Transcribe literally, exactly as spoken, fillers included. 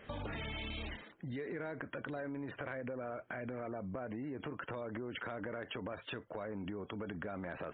የኢራቅ ጠቅላይ ሚኒስትር ሃይደር አልአባዲ የቱርክ ተዋጊዎች ከሀገራቸው ባስቸኳይ እንዲወጡ በድጋሚ